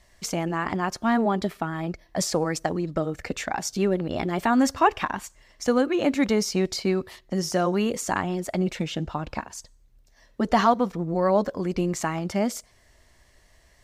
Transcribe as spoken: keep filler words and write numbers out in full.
understand that. And that's why I want to find a source that we both could trust, you and me. And I found this podcast. So let me introduce you to the Zoe Science and Nutrition podcast. With the help of world-leading scientists,